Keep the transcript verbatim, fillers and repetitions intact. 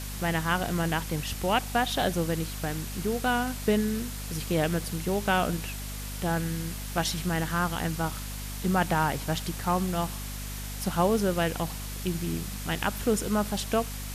meine Haare immer nach dem Sport wasche, also wenn ich beim Yoga bin, also ich gehe ja immer zum Yoga und dann wasche ich meine Haare einfach immer da. Ich wasche die kaum noch zu Hause, weil auch irgendwie mein Abfluss immer verstopft.